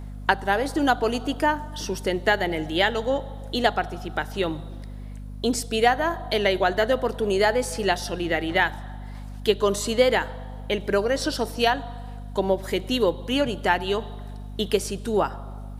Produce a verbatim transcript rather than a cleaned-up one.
a través de una política sustentada en el diálogo y la participación, inspirada en la igualdad de oportunidades y la solidaridad, que considera el progreso social como objetivo prioritario y que sitúa